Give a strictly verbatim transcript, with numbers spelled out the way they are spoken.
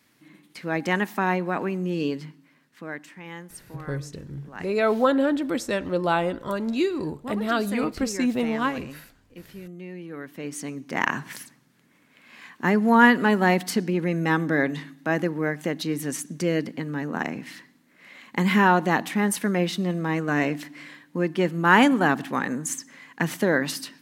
to identify what we need for a transformed person. Life. They are one hundred percent reliant on you what and how you you're perceiving life. If you knew you were facing death, I want my life to be remembered by the work that Jesus did in my life, and how that transformation in my life would give my loved ones a thirst